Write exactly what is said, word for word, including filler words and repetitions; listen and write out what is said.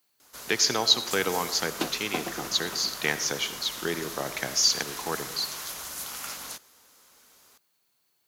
Dixon also played alongside Boutini in concerts, dance sessions, radio broadcasts, and recordings.